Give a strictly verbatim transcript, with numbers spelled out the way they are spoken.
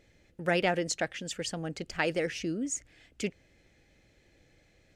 write out instructions for someone to tie their shoes, to